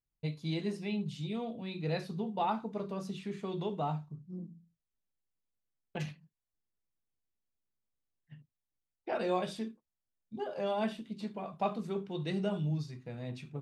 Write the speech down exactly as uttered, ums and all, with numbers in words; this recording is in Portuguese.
É que eles vendiam o ingresso do barco pra tu assistir o show do barco. Cara, eu acho, não, eu acho que, tipo, pra tu ver o poder da música, né? Tipo